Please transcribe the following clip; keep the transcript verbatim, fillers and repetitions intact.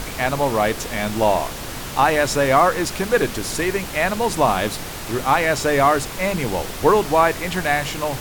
animal rights and law. I S A R is committed to saving animals' lives through I S A R's annual Worldwide International